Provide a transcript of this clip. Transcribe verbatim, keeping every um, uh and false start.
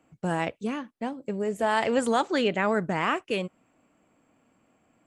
But yeah, no, it was, uh, it was lovely. And now we're back and